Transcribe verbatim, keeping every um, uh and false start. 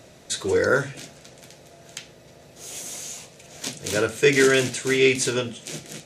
square. I got to figure in three eighths of an